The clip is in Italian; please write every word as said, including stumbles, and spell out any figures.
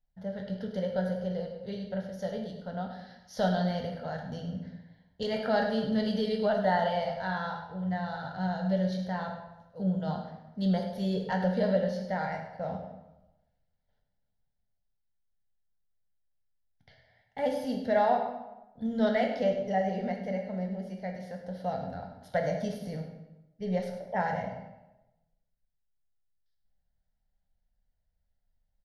perché tutte le cose che le, i professori dicono sono nei recording. I recording non li devi guardare a una uh, velocità uno, li metti a doppia velocità, ecco. Eh sì, però non è che la devi mettere come musica di sottofondo, sbagliatissimo, devi ascoltare.